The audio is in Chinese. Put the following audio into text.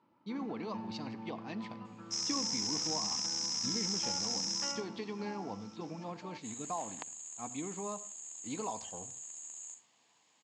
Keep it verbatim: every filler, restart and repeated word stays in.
因为我这个偶像是比较安全的。就比如说啊，你为什么选择我呢？就这就跟我们坐公交车是一个道理的啊。比如说一个老头